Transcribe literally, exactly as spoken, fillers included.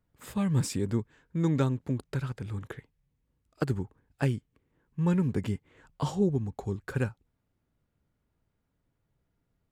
pharmacy ꯑꯗꯨ ꯅꯨꯡꯗꯥꯡ ꯄꯨꯡ ꯇꯔꯥꯗ ꯂꯣꯟꯈ꯭ꯔꯦ, ꯑꯗꯨꯕꯨ ꯑꯩ ꯃꯅꯨꯡꯗꯒꯤ ꯑꯍꯧꯕ ꯃꯈꯣꯜ ꯈꯔ